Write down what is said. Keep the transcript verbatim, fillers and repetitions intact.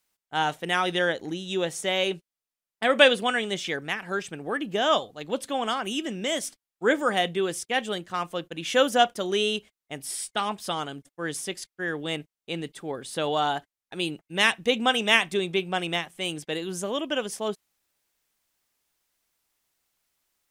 uh, finale there at Lee U S A. Everybody was wondering this year, Matt Hirschman, where'd he go? Like, what's going on? He even missed Riverhead due to a scheduling conflict, but he shows up to Lee and stomps on him for his sixth career win in the tour. So, uh, I mean, Matt, big money Matt doing big money Matt things, but it was a little bit of a slow